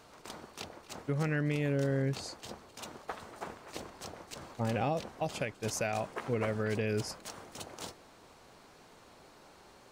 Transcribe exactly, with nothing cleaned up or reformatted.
two hundred meters. Fine, I'll, I'll check this out, whatever it is.